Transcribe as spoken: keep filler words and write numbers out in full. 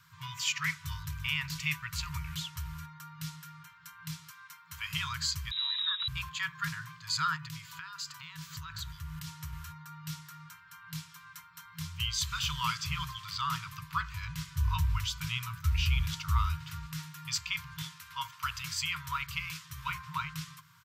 both straight-walled and tapered cylinders. The Helix is a inkjet printer designed to be fast and flexible. The specialized helical design of the printhead, of which the name of the machine is derived, is capable of printing C M Y K white white